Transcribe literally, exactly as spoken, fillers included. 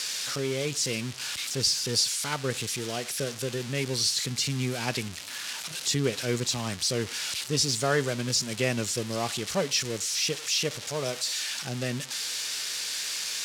creating this this fabric, if you like, that, that enables us to continue adding to it over time. So this is very reminiscent again of the Meraki approach of ship ship a product and then